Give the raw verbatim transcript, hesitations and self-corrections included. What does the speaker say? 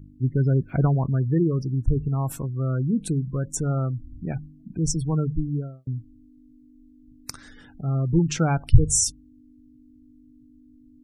because I, I don't want my video to be taken off of uh, YouTube. But uh, yeah, this is one of the um, uh, Boom Trap kits